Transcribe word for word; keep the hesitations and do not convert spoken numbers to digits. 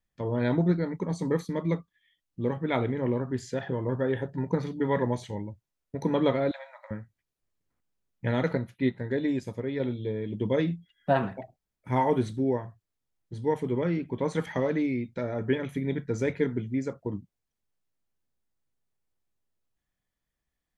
طبعا يعني ممكن ممكن اصلا بنفس المبلغ اللي اروح بيه العلمين، ولا اروح بيه الساحل، ولا اروح بيه اي حته، ممكن اسافر بيه بره مصر والله. ممكن مبلغ اقل منه كمان. يعني عارف كان في كان جاي لي سفريه لل- لدبي. فاهمك. هقعد اسبوع. اسبوع في دبي كنت اصرف حوالي بتاع أربعين ألف جنيه بالتذاكر بالفيزا بكله.